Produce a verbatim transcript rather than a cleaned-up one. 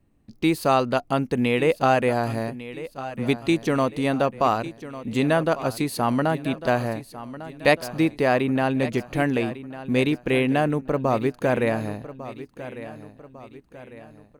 ਵਿੱਤੀ ਸਾਲ ਦਾ ਅੰਤ ਨੇੜੇ ਆ ਰਿਹਾ ਹੈ। ਵਿੱਤੀ ਚੁਣੌਤੀਆਂ ਦਾ ਭਾਰ ਜਿਨ੍ਹਾਂ ਦਾ ਅਸੀਂ ਸਾਹਮਣਾ ਕੀਤਾ ਹੈ, ਟੈਕਸ ਦੀ ਤਿਆਰੀ ਨਾਲ ਨਜਿੱਠਣ ਲਈ ਮੇਰੀ ਪ੍ਰੇਰਣਾ ਨੂੰ ਪ੍ਰਭਾਵਿਤ ਕਰ ਰਿਹਾ ਹੈ।